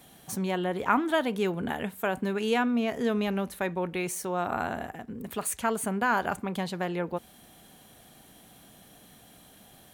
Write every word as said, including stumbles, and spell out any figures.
som gäller i andra regioner. För att nu är med, i och med Notify Body så äh, flaskhalsen där att man kanske väljer att gå